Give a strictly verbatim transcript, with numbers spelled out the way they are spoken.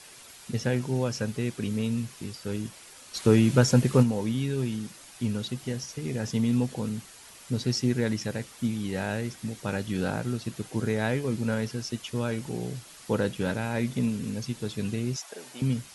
Es algo bastante deprimente, estoy, estoy bastante conmovido y, y no sé qué hacer. Asimismo, con, no sé si realizar actividades como para ayudarlos. ¿Se te ocurre algo? ¿Alguna vez has hecho algo por ayudar a alguien en una situación de estas? Dime.